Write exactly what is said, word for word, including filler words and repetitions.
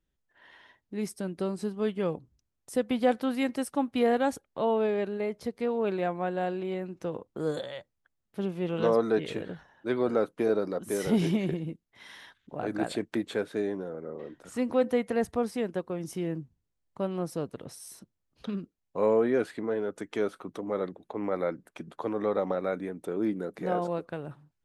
Listo, entonces voy yo. Cepillar tus dientes con piedras o beber leche que huele a mal aliento. Ugh, prefiero las No, leche. piedras. Digo las piedras, la piedra, leche. Sí, Hay guacala. leche picha, sí, no, no aguanta. cincuenta y tres por ciento coinciden con nosotros. Obvio, es que imagínate qué asco tomar algo con mal, al- que- con olor a mal aliento. Uy, no, qué No, asco. guacala.